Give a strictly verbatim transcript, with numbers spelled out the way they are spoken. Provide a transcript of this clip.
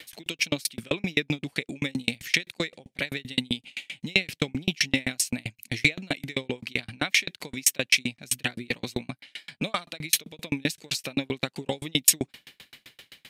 v skutočnosti veľmi jednoduché umenie. Všetko je o prevedení. Nie je v tom nič nejasné. Žiadna ideológia. Na všetko vystačí zdravý rozum. No a takisto potom neskôr stanovil takú rovnicu